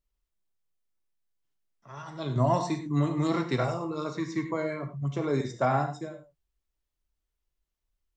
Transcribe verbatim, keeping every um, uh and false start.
Ah, ándale, no, sí, muy, muy retirado, ¿verdad? Sí, sí, fue mucha la distancia.